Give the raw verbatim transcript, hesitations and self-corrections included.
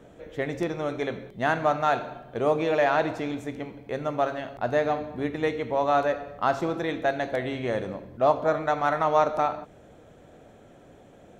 ക്ഷണിച്ചിരുന്നുവെങ്കിലും ഞാൻ വന്നാൽ രോഗികളെ ആര് ചികിത്സിക്കും എന്നും പറഞ്ഞ് അദ്ദേഹം വീട്ടിലേക്ക് പോകാതെ ആശുപത്രിയിൽ തന്നെ കഴിയുകയായിരുന്നു. ഡോക്ടറിന്റെ മരണവാർത്ത